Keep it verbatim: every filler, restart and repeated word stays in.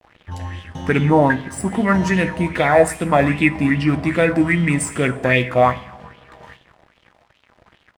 तर मग सुख म्हणजे नक्की काय असतं मालिकेतील ज्योतिका तुम्ही मिस करताय का?